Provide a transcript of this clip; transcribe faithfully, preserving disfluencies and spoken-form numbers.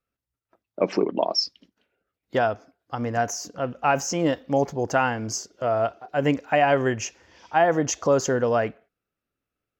of fluid loss. Yeah. I mean, that's, I've, I've seen it multiple times. Uh, I think I average, I average closer to like